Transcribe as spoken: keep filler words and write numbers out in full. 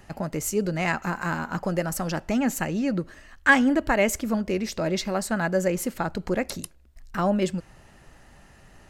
acontecido, né, a, a, a condenação já tenha saído, ainda parece que vão ter histórias relacionadas a esse fato por aqui. Ao mesmo